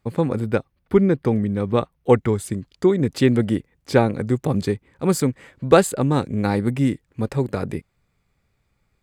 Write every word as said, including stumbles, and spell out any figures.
ꯃꯐꯝ ꯑꯗꯨꯗ ꯄꯨꯟꯅ ꯇꯣꯡꯃꯤꯟꯅꯕ ꯑꯣꯇꯣꯁꯤꯡ ꯇꯣꯏꯅ ꯆꯦꯟꯕꯒꯤ ꯆꯥꯡ ꯑꯗꯨ ꯄꯥꯝꯖꯩ, ꯑꯃꯁꯨꯡ ꯕꯁ ꯑꯃ ꯉꯥꯏꯕꯒꯤ ꯃꯊꯧ ꯇꯥꯗꯦ꯫